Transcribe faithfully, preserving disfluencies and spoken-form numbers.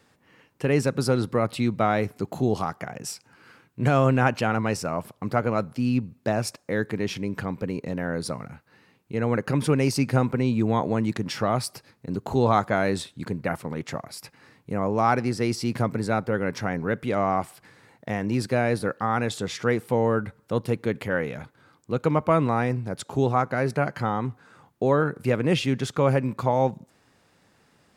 Today's episode is brought to you by the Cool Hot Guys. No, not John and myself. I'm talking about the best air conditioning company in Arizona. You know, when it comes to an A C company, you want one you can trust, and the Cool Hot Guys you can definitely trust. You know, a lot of these A C companies out there are going to try and rip you off, and these guys, they're honest, they're straightforward, they'll take good care of you. Look them up online. That's cool hot guys dot com. Or if you have an issue, just go ahead and call